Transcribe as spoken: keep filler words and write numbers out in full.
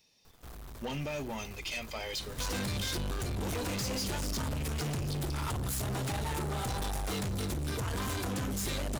One by one, the campfires were extinguished.